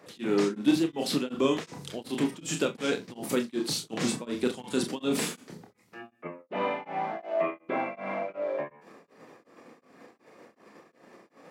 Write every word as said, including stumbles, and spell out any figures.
qui est le, le deuxième morceau de l'album. On se retrouve tout de suite après dans Fine Cuts, Campus Paris quatre-vingt-treize point neuf.